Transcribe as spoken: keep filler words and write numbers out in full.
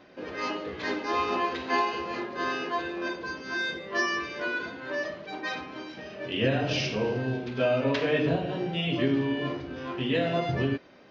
Я шел дорогой дальнею, я плыл.